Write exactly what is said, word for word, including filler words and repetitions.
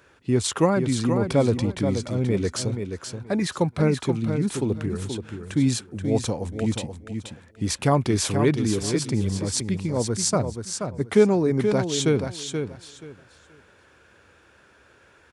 He ascribed his immortality to his own elixir and his comparatively youthful appearance to his water of beauty. His countess readily assisting him by speaking of a son, a colonel in the Dutch service.